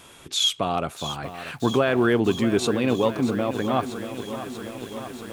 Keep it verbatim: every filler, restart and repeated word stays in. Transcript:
It's Spotify. Spotify. We're glad we're able to do this. Elena, welcome to Mouthing Off.